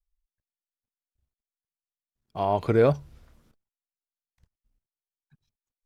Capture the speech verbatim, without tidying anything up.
아, 그래요?